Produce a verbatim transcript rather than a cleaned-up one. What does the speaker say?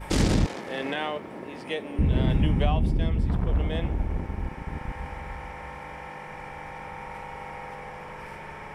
And now he's getting uh, new valve stems, he's putting them in.